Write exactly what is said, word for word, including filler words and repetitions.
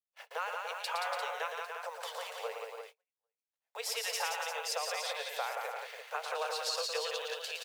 Not entirely, not completely. We see this happening in salvation, in fact, and Pastor Les is so diligent to teach